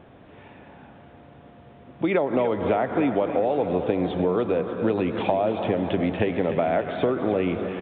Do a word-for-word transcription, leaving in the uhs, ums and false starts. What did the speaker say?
We don't know exactly what all of the things were that really caused him to be taken aback. Certainly,